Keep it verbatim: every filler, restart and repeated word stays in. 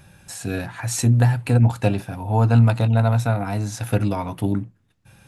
بس حسيت دهب كده مختلفة، وهو ده المكان اللي أنا مثلا عايز أسافر له على طول.